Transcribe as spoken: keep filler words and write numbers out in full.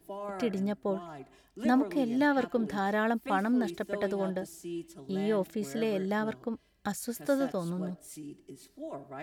തിരിഞ്ഞപ്പോൾ നമുക്ക് എല്ലാവർക്കും ധാരാളം പണം നഷ്ടപ്പെട്ടതുകൊണ്ട് ഈ ഓഫീസിലെ എല്ലാവർക്കും അസ്വസ്ഥത തോന്നുന്നു.